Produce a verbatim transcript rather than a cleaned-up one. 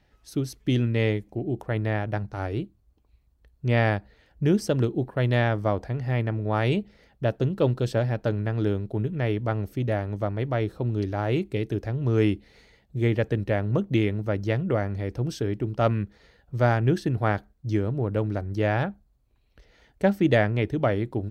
Suspilne của Ukraine đăng tải. Nga, nước xâm lược Ukraine vào tháng hai năm ngoái, đã tấn công cơ sở hạ tầng năng lượng của nước này bằng phi đạn và máy bay không người lái kể từ tháng mười, gây ra tình trạng mất điện và gián đoạn hệ thống sưởi trung tâm và nước sinh hoạt giữa mùa đông lạnh giá. Các phi đạn ngày thứ Bảy cũng